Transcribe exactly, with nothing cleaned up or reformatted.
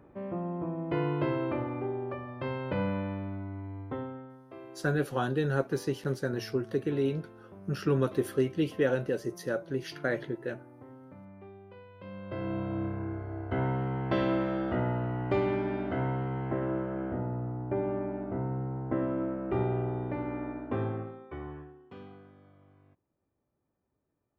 Seine Freundin hatte sich an seine Schulter gelehnt und schlummerte friedlich, während er sie zärtlich streichelte.